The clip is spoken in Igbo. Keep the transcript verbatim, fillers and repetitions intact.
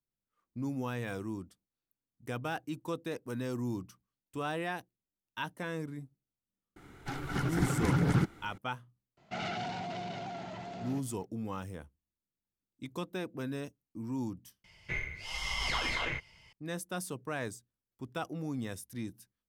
n'Ụmụahịa Road, gaba Ikotọ Ekpene Road, tụgharịa aka nri n'ụzọ Aba n'ụzọ Ụmụahịa. Ikotọ Ekpene Road, Nesta Surprise, pụta Umunya Street,